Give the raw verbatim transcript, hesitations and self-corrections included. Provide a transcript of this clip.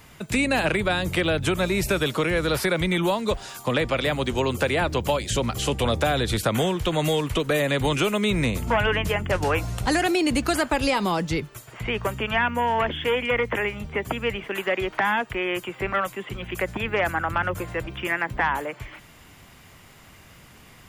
Mattina arriva anche la giornalista del Corriere della Sera Mini Luongo, con lei parliamo di volontariato, poi insomma sotto Natale ci sta molto ma molto bene. Buongiorno Minni. Buon lunedì anche a voi. Allora Minni, di cosa parliamo oggi? Sì, continuiamo a scegliere tra le iniziative di solidarietà che ci sembrano più significative a mano a mano che si avvicina Natale.